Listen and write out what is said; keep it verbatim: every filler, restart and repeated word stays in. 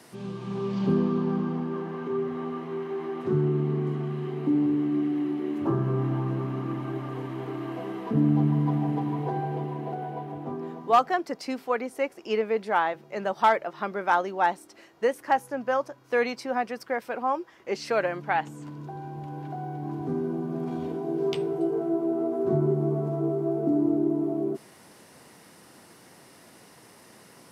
Welcome to two forty-six Edenvid Drive in the heart of Humber Valley West. This custom-built thirty-two hundred square foot home is sure to impress.